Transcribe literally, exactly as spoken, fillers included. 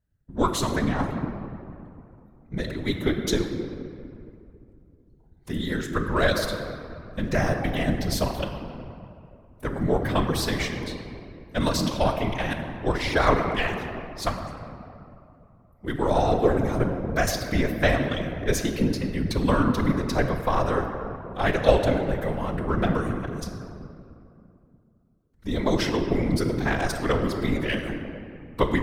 work something out. Maybe we could too. The years progressed, and Dad began to soften. There were more conversations, and less talking at or shouting at something. We were all learning how to best be a family as he continued to learn to be the type of father I'd ultimately go on to remember him as. The emotional wounds of the past would always be there, but we